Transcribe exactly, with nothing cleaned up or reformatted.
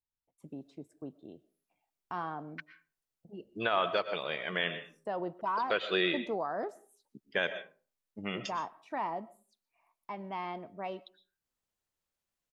to be too squeaky. Um, the, no, definitely. I mean, so we've got especially the doors, okay. mm-hmm. we've got treads, and then right